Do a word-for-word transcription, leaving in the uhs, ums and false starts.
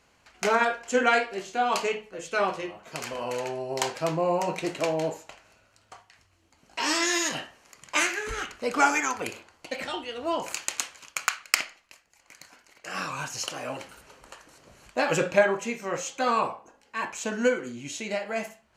No, too late. They started. They started. Oh, come on, come on, kick off. Ah, ah, they're growing on me. I can't get them off. Oh, I have to stay on. That was a penalty for a start. Absolutely. You see that, ref?